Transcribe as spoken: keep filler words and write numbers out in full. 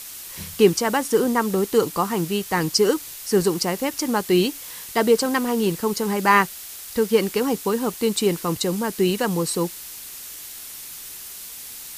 Kiểm tra bắt giữ năm đối tượng có hành vi tàng trữ, sử dụng trái phép chất ma túy. Đặc biệt trong năm hai nghìn không trăm hai mươi ba, thực hiện kế hoạch phối hợp tuyên truyền phòng chống ma túy và một số